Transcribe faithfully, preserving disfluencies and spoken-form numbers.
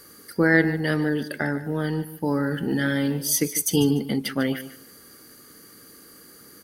Square numbers are one, four, nine, sixteen, and twenty-four.